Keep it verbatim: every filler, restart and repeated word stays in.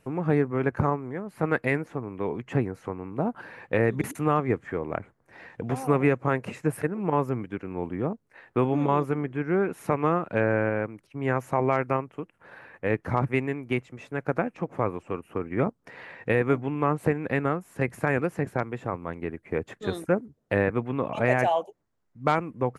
Ama hayır, böyle kalmıyor. Sana en sonunda, o üç ayın sonunda Hı e, bir hı. sınav yapıyorlar. E, Bu sınavı Aa. yapan kişi de senin mağaza müdürün oluyor. Ve bu Hı. mağaza müdürü sana e, kimyasallardan tut, e, kahvenin geçmişine kadar çok fazla soru soruyor. E, ve bundan senin en az seksen ya da seksen beş alman gerekiyor Hı. açıkçası. E, ve bunu Sen kaç eğer aldın? ben